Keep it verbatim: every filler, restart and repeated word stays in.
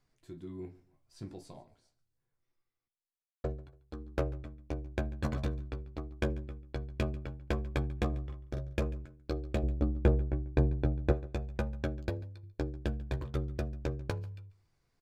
to do simple songs.